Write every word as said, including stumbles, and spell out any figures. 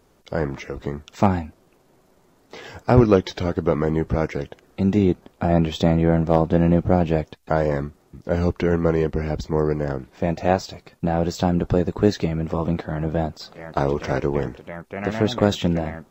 I am joking. Fine. I would like to talk about my new project. Indeed. I understand you are involved in a new project. I am. I hope to earn money and perhaps more renown. Fantastic. Now it is time to play the quiz game involving current events. I will try to win. The first question, then.